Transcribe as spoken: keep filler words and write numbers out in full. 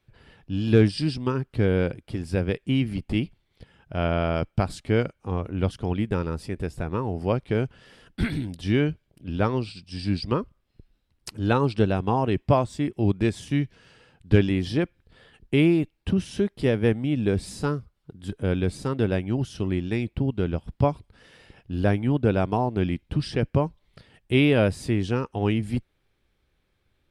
le jugement que, qu'ils avaient évité, euh, parce que euh, lorsqu'on lit dans l'Ancien Testament, on voit que Dieu, l'ange du jugement, l'ange de la mort est passé au-dessus de l'Égypte et tous ceux qui avaient mis le sang, du, euh, le sang de l'agneau sur les linteaux de leurs portes, l'agneau de la mort ne les touchait pas et euh, ces gens ont évité